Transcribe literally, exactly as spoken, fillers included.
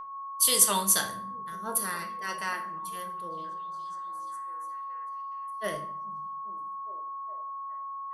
去冲绳，然后才大概五千多。对，